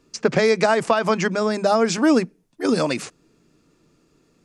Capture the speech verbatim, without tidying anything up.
to pay a guy five hundred million dollars, really, really only